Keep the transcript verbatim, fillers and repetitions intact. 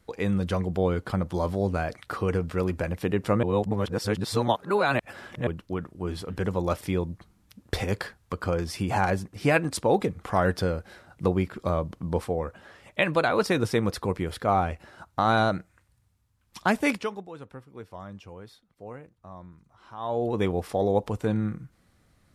in the Jungle Boy kind of level that could have really benefited from it. Will would, would was a bit of a left field pick because he has he hadn't spoken prior to the week uh, before, and but I would say the same with Scorpio Sky. Um, I think Jungle Boy is a perfectly fine choice for it. Um, how they will follow up with him